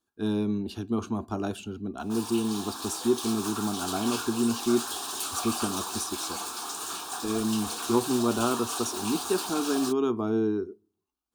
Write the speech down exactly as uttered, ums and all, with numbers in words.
Ähm, ich hatte mir auch schon mal 'n paar Liveschnitte mit angesehen, was passiert, wenn der gute Mann allein auf der Bühne steht. Das wirkt dann Akustikset. Ähm, die Hoffnung war da, dass das eben nicht der Fall sein würde, weil